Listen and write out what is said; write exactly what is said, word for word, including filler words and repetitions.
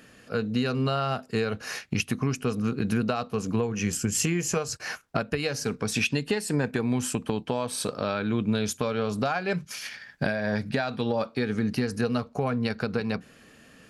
diena ir iš tikrųjų šitos dvi datos glaudžiai susijusios. Apie jas ir pasišnekėsime, apie mūsų tautos liūdną istorijos dalį. Gedulo ir vilties diena, ko niekada ne